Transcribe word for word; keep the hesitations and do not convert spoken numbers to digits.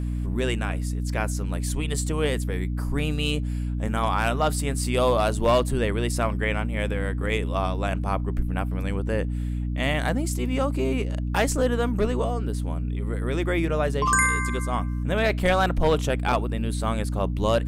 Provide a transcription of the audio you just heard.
really nice. It's got some like sweetness to it. It's very creamy. You know, I love C N C O as well too. They really sound great on here. They're a great uh, Latin pop group if you're not familiar with it. And I think Stevie Aoki isolated them really well in this one. Really great utilization. It's a good song. And then we got Carolina Polachek out with a new song. It's called Blood